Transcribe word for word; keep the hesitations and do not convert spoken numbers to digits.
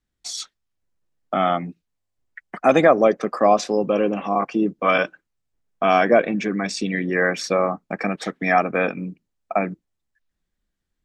Um, I think I liked lacrosse a little better than hockey, but uh, I got injured my senior year, so that kind of took me out of it. And I